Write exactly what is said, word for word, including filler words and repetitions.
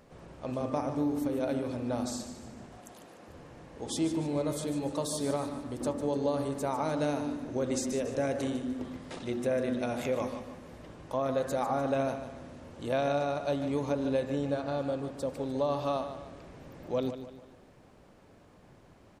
أما بعد فيا أيها الناس أوصيكم ونفسي المقصرة بتقوى الله تعالى والاستعداد للدار الآخرة. قال تعالى: يا أيها الذين آمنوا اتقوا الله وال